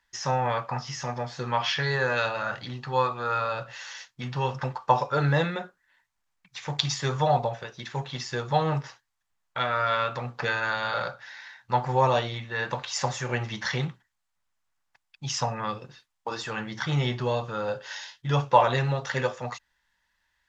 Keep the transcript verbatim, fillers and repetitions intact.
Ils sont, heu, quand ils sont dans ce marché, heu, ils doivent, heu, ils doivent donc par eux-mêmes, il faut qu'ils se vendent en fait, il faut qu'ils se vendent, heu, donc heu, donc voilà, ils, donc ils sont sur une vitrine, ils sont, heu, posés sur une vitrine et ils doivent, heu, ils doivent parler, montrer leurs fonctions.